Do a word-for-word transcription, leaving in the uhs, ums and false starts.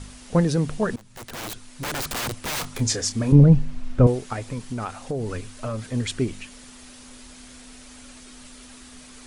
Point is important because what is called thought consists mainly, though I think not wholly, of inner speech.